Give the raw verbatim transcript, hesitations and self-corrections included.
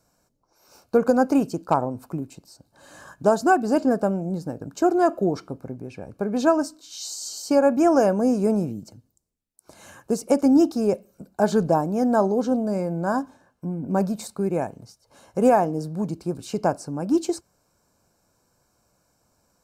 Только на третий кар он включится. Должна обязательно там, не знаю, там черная кошка пробежать. Пробежалась серо-белая, мы ее не видим. То есть это некие ожидания, наложенные на магическую реальность. Реальность будет считаться магической,